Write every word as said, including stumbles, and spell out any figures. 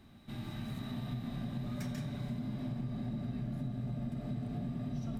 Щоб